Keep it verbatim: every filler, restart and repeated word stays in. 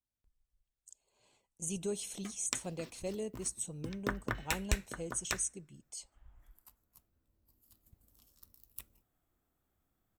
Sie durchfließt von der Quelle bis zur Mündung rheinland-pfälzisches Gebiet.